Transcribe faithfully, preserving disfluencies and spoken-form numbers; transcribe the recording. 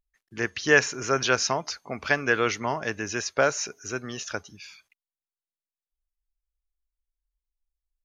Les pièces adjacentes comprennent des logements et des espaces administratifs.